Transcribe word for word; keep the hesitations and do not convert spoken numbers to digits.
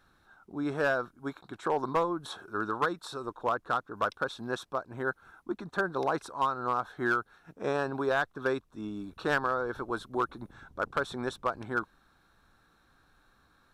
We have, we can control the modes or the rates of the quadcopter by pressing this button here. We can turn the lights on and off here, and we activate the camera if it was working by pressing this button here.